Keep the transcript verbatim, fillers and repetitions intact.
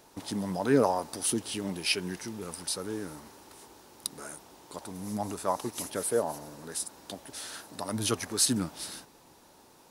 Qui m'ont demandé, alors pour ceux qui ont des chaînes YouTube, vous le savez, euh, bah, quand on nous demande de faire un truc, tant qu'à faire, on laisse, tant que, dans la mesure du possible,